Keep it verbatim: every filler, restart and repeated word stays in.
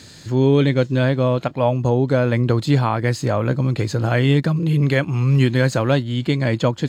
府呢個喺個特朗普嘅領導之下嘅時候咧，咁其實喺今年嘅五月嘅時候咧，已經係作出